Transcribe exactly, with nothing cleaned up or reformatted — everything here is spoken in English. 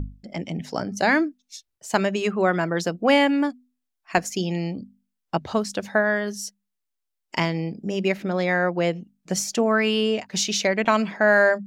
an influencer. Some of you who are members of W I M have seen a post of hers and maybe are familiar with the story because she shared it on her